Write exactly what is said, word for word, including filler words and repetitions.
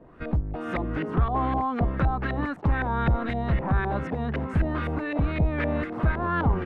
Something's wrong about this town. It has been since the year it found